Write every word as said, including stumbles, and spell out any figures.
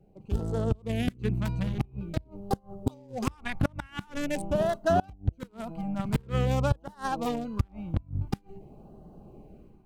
kiss of ancient fatigue. Oh, honey, come out in his pickup truck in the middle of a driving rain.